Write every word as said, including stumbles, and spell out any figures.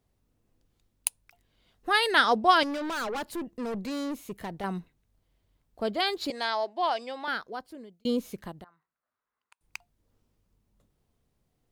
Hwan na obo nnwom a wato no din Sikadam? Kwadwanchi na obo nnwom a wato no din Sikadam.